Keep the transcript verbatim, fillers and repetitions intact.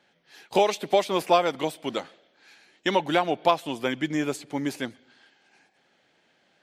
Хора ще почнат да славят Господа. Има голяма опасност да не би ние да си помислим: